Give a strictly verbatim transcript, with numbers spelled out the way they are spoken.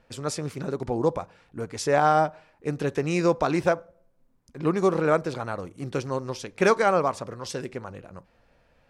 Es una semifinal de Copa Europa. Lo de que sea entretenido, paliza... Lo único relevante es ganar hoy. Entonces no, no sé. Creo que gana el Barça, pero no sé de qué manera, ¿no?